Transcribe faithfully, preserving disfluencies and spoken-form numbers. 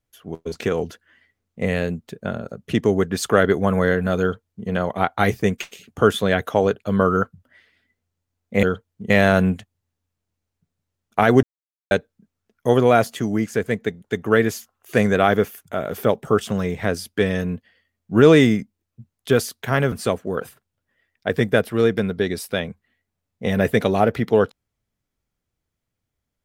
was killed. And uh, people would describe it one way or another. You know, I, I think personally, I call it a murder. And, and I would, that over the last two weeks, I think the, the greatest thing that I've uh, felt personally has been really just kind of self-worth. I think that's really been the biggest thing. And I think a lot of people are